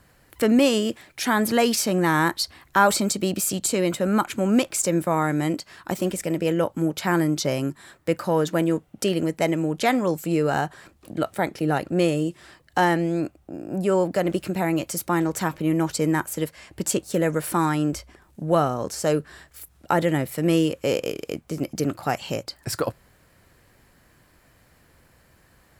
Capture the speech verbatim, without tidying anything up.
For me, translating that out into B B C Two, into a much more mixed environment, I think is going to be a lot more challenging, because when you're dealing with then a more general viewer, frankly like me, um, you're going to be comparing it to Spinal Tap and you're not in that sort of particular refined world. So I don't know, for me, it, it, didn't, it didn't quite hit. It's got a